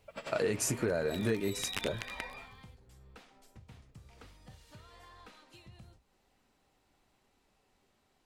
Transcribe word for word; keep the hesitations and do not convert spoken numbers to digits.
Eksik ver yani. Direkt eksik ver.